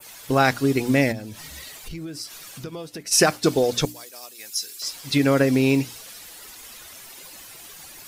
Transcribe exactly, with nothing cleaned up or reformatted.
black leading man, he was the most acceptable to white audiences. Do you know what I mean?